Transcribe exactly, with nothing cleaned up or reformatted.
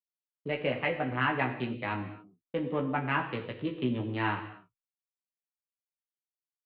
และแก้ไขปัญหาอย่างจริงจังเช่นทวนปัญหาเศรษฐกิจที่ยุ่งยาก